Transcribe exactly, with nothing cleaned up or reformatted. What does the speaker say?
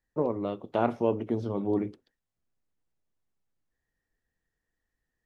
ولا كنت عارفه قبل كنز مدبولي؟